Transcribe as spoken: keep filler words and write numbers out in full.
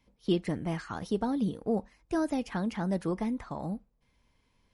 已准备好一包礼物，吊在长长的竹竿头。